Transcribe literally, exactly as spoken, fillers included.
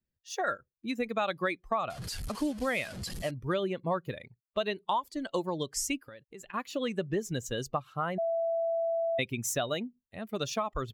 Sure, you think about a great product, a cool brand, and brilliant marketing, but an often overlooked secret is actually the businesses behind making selling, and for the shoppers,